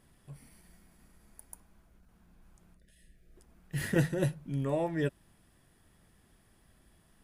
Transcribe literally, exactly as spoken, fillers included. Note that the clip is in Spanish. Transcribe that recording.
No, mi